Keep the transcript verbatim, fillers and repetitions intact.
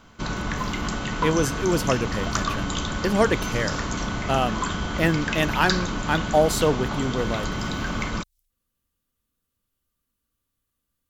it was it was hard to pay attention. It's hard to care. Um, and and I'm I'm also with you where like